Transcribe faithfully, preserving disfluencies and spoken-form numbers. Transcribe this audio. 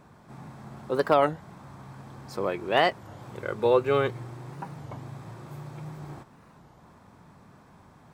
of the car. So like that. Get our ball joint.